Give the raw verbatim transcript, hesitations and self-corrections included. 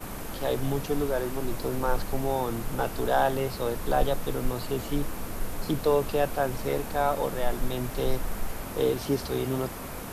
que hay muchos lugares bonitos más como naturales o de playa, pero no sé si, si todo queda tan cerca o realmente eh, si estoy en un